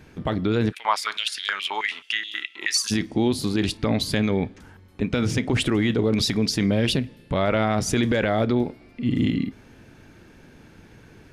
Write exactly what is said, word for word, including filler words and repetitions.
impactou das informações que nós tivemos hoje, que esses cursos eles estão sendo, tentando ser construídos agora no segundo semestre para ser liberado e